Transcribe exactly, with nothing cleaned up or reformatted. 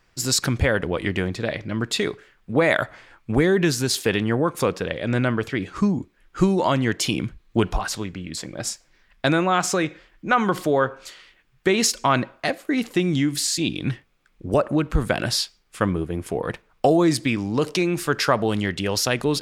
does this compare to what you're doing today? Number two, where? Where does this fit in your workflow today? And then number three, who? Who on your team would possibly be using this? And then lastly, number four, based on everything you've seen, what would prevent us from moving forward? Always be looking for trouble in your deal cycles